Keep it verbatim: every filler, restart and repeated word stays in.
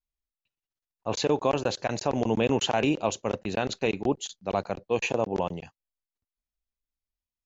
Al seu cos descansa el monument ossari als partisans caiguts de la Cartoixa de Bolonya.